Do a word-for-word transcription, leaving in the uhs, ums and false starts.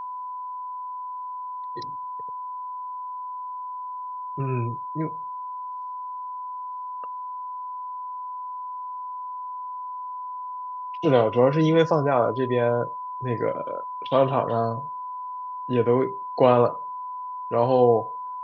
嗯，因为是的，主要是因为放假了，这边那个商场啊也都关了，然后